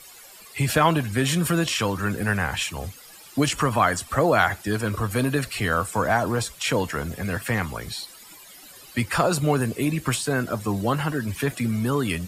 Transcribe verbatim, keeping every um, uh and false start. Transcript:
He founded Vision for the Children International, which provides proactive and preventative care for at-risk children and their families. Because more than eighty percent of the one hundred fifty million